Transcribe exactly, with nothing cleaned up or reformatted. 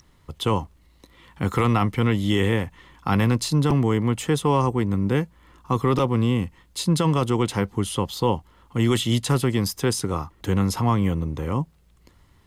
죠. 그런 남편을 이해해 아내는 친정 모임을 최소화하고 있는데 아, 그러다 보니 친정 가족을 잘 볼 수 없어 이것이 이 차적인 스트레스가 되는 상황이었는데요.